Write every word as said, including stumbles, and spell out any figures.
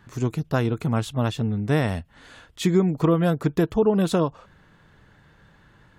부족했다 이렇게 말씀을 하셨는데 지금 그러면 그때 토론에서